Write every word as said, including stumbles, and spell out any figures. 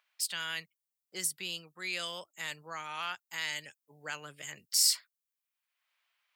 on is being real and raw and relevant.